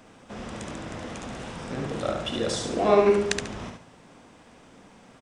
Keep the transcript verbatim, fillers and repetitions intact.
Sample.ps one.